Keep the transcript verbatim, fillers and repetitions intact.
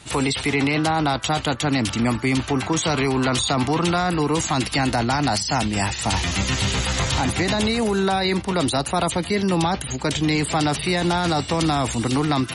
Polis-pirenena nahatratra hatrany amin'ny dimy amby enimpolo kosa ireo olona misamborona no ireo fandikan-dalàna samy hafa. Any ivelany olona enimpolo amby zato farafahakeliny no maty vokatry ny fanafiana nataona vondron'olona